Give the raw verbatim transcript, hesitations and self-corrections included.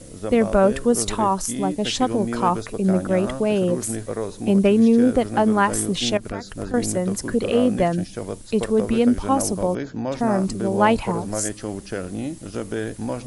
Their boat was tossed like a shuttlecock in the great waves, and they knew that unless the shipwrecked persons could aid them, it would be impossible to return to the lighthouse.